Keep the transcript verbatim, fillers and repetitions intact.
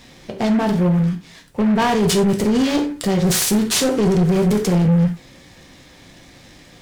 È marrone, con varie geometrie tra il rossiccio ed il verde tenue.